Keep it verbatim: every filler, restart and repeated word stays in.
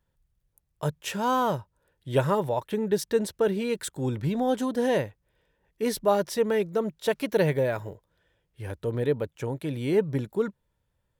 अच्छा, यहाँ walking distance पर ही एक स्कूल भी मौजूद है? इस बात से मैं एकदम चकित रह गया हूँ। यह तो मेरे बच्चों के लिए बिलकुल